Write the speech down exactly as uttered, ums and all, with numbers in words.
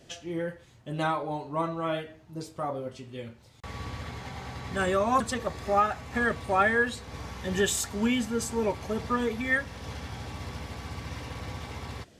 year and now it won't run right, this is probably what you do. Now you'll also take a pli pair of pliers and just squeeze this little clip right here.